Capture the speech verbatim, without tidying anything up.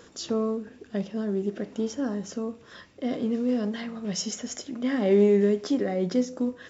so I cannot really practise ah so uh in the middle of the night while my sister sleep then I legit like just go